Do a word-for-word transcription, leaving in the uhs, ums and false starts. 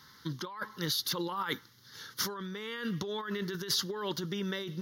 darkness to light. For a man born into this world to be made